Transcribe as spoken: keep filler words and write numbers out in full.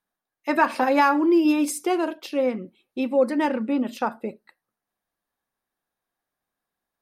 Efallai awn ni i eistedd ar y trên i fod yn erbyn y traffig.